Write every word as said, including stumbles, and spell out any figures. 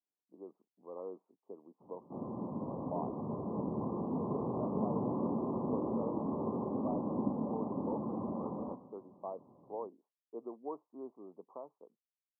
because when I was a kid, we smoked a lot. thirty-five employees in the worst years of the Depression.